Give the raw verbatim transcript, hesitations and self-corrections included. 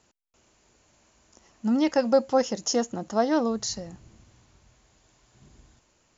ну мне как бы похер честно твое лучшее